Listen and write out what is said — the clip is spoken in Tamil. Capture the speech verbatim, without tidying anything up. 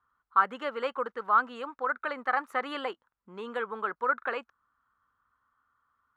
அதிக விலை கொடுத்து வாங்கியும் பொருட்களின் தரம் சரியில்லை. நீங்கள் உங்கள் பொருட்களை